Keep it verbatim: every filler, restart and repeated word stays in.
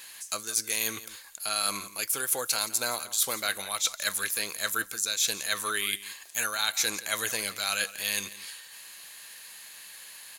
of this game um, like three or four times now. I just went back and watched everything, every possession, every interaction, everything about it, and